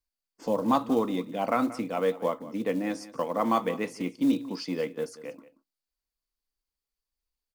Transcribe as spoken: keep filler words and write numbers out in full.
Formatu horiek garrantzi gabekoak direnez, programa bereziekin ikusi daitezke.